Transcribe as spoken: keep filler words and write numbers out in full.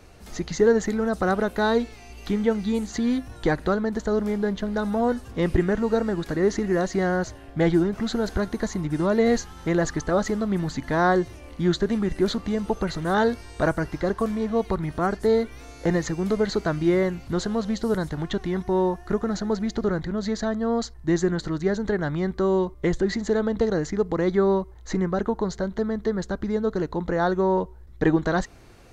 Si quisiera decirle una palabra a Kai, Kim Jong-un sí, que actualmente está durmiendo en Cheongdam-mon, en primer lugar me gustaría decir gracias. Me ayudó incluso en las prácticas individuales en las que estaba haciendo mi musical, y usted invirtió su tiempo personal para practicar conmigo por mi parte. En el segundo verso también, nos hemos visto durante mucho tiempo, creo que nos hemos visto durante unos diez años, desde nuestros días de entrenamiento, estoy sinceramente agradecido por ello, sin embargo constantemente me está pidiendo que le compre algo. Preguntarás